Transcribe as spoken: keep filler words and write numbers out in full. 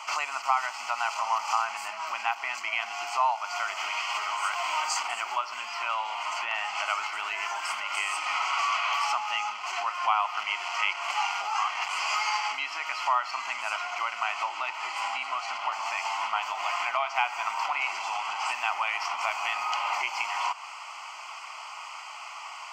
played in the Progress and done that for a long time, and then when that band began to dissolve, I started doing Input over it, and it wasn't until then that I was really able to make it something worthwhile for me to take full time. Music, as far as something that I've enjoyed in my adult life, it's the most important thing in my adult life, and it always has been. I'm twenty-eight years old, and it's been that way since I've been eighteen years old.